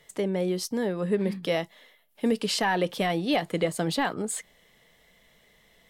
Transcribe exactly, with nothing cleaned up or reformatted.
det är mig just nu och hur mycket, hur mycket kärlek kan jag ge till det som känns.